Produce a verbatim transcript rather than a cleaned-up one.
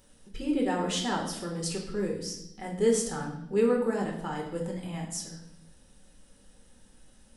repeated our shouts for Mister Preuss, and this time we were gratified with an answer.